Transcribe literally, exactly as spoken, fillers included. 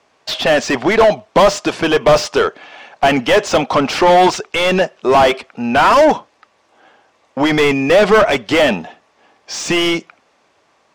chance, if we don't bust the filibuster and get some controls in like now, we may never again see